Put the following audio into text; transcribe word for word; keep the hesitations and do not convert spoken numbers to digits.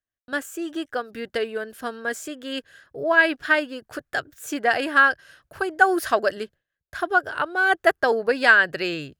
ꯃꯁꯤꯒꯤ ꯀꯝꯄ꯭ꯌꯨꯇꯔ ꯌꯣꯟꯐꯝ ꯑꯁꯤꯒꯤ ꯋꯥꯏ ꯐꯥꯏꯒꯤ ꯈꯨꯇꯞꯁꯤꯗ ꯑꯩꯍꯥꯛ ꯈꯣꯏꯗꯧ ꯁꯥꯎꯒꯠꯂꯤ꯫ ꯊꯕꯛ ꯑꯃꯇ ꯇꯧꯕ ꯌꯥꯗ꯭ꯔꯦ꯫